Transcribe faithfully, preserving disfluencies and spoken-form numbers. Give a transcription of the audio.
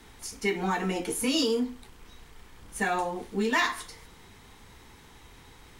didn't want to make a scene, so we left.